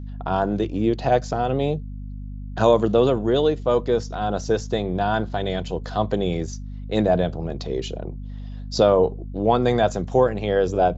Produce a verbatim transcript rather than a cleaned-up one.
on the E U taxonomy. However, those are really focused on assisting non-financial companies in that implementation. So one thing that's important here is that